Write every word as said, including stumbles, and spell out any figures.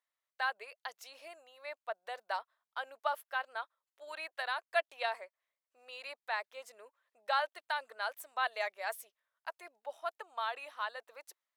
ਦੇ ਅਜਿਹੇ ਨੀਵੇਂ ਪੱਧਰ ਦਾ ਅਨੁਭਵ ਕਰਨਾ ਪੂਰੀ ਤਰ੍ਹਾਂ ਘਟੀਆ ਹੈ। ਮੇਰੇ ਪੈਕੇਜ ਨੂੰ ਗਲਤ ਢੰਗ ਨਾਲ ਸੰਭਾਲਿਆ ਗਿਆ ਸੀ, ਅਤੇ ਬਹੁਤ ਮਾੜੀ ਹਾਲਤ ਵਿੱਚ